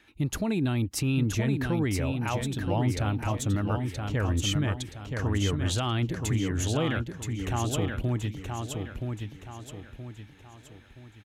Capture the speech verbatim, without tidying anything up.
In twenty nineteen, Jen Carrillo ousted longtime council member Karen Schmidt. Carrillo resigned two years later. Council appointed. Council appointed. Council appointed. Council appointed.